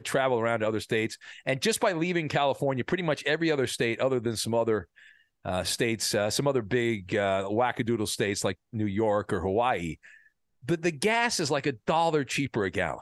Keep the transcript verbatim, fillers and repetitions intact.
travel around to other states. And just by leaving California, pretty much every other state other than some other uh, states, uh, some other big uh, wackadoodle states like New York or Hawaii, but the gas is like a dollar cheaper a gallon.